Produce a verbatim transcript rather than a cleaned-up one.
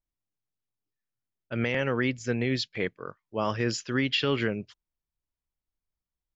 A man reads the newspaper while his three children play.